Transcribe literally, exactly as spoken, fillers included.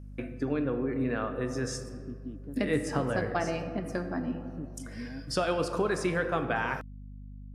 like doing the weird, you know, it's just, it's, it's hilarious. It's so funny. It's so funny. So it was cool to see her come back.